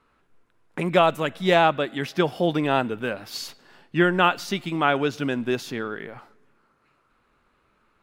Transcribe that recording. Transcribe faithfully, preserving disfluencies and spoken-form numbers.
And God's like, yeah, but you're still holding on to this. You're not seeking my wisdom in this area.